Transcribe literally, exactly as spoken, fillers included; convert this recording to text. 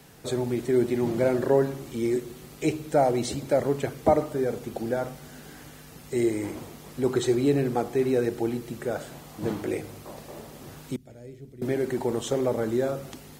Es un ministerio que tiene un gran rol y esta visita a Rocha es parte de articular eh, lo que se viene en materia de políticas de empleo. Y para ello primero hay que conocer la realidad